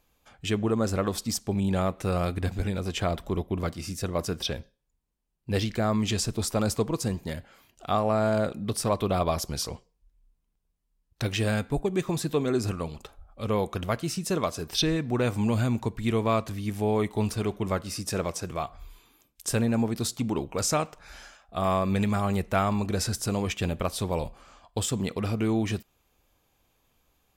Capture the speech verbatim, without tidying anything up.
že budeme s radostí vzpomínat, kde byli na začátku roku dva tisíce dvacet tři. Neříkám, že se to stane stoprocentně, ale docela to dává smysl. Takže pokud bychom si to měli shrnout, rok dva tisíce dvacet tři bude v mnohem kopírovat vývoj konce roku dva tisíce dvacet dva. Ceny nemovitostí budou klesat, a minimálně tam, kde se s cenou ještě nepracovalo. Osobně odhaduju, že